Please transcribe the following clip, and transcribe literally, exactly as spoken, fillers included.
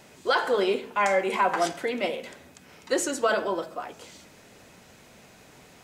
Luckily, I already have one pre-made. This is what it will look like.